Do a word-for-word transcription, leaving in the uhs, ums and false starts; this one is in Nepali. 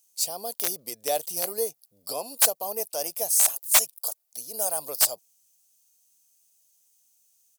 कक्षामा केही विद्यार्थीहरूले गम चपाउने तरिका साच्चै कति नराम्रो छ।